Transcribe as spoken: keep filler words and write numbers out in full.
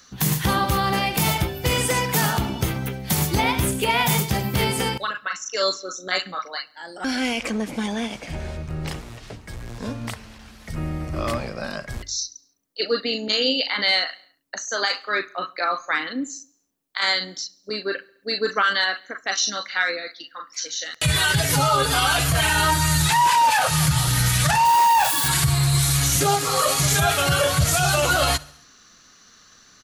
One of my skills was leg modeling. I love oh, I can lift my leg. Huh? Oh, look at that. It would be me and a, a select group of girlfriends, and we would we would run a professional karaoke competition.